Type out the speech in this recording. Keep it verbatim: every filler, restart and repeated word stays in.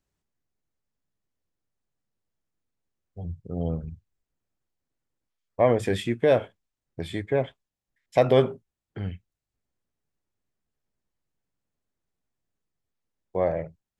Donc, euh, ah, mais c'est super. C'est super. Ça donne. Ouais.